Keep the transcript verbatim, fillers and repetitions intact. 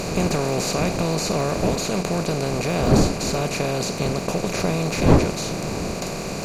Interval cycles are also important in jazz, such as in Coltrane changes.